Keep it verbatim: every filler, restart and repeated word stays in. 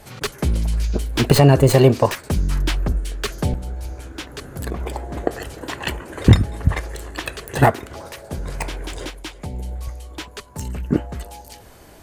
Umpisa natin sa limpo. Sarap.